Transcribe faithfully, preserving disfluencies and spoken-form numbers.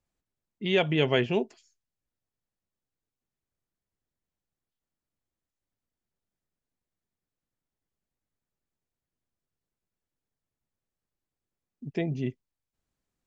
E a Bia vai junto? Entendi.